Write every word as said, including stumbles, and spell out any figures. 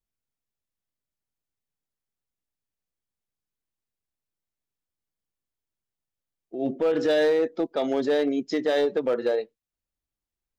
ऊपर जाए तो कम हो जाए, नीचे जाए तो बढ़ जाए।